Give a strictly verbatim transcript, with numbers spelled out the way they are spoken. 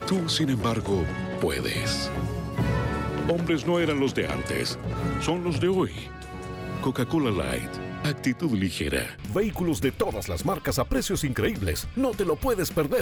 Tú, sin embargo, puedes. Hombres no eran los de antes, son los de hoy. Coca-Cola Light. Actitud ligera. Vehículos de todas las marcas a precios increíbles. No te lo puedes perder.